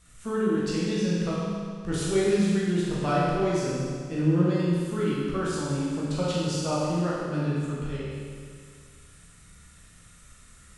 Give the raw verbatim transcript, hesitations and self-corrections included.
For to retain his income, persuade his readers to buy poison, and remain free personally from touching the stuff he recommended for pay.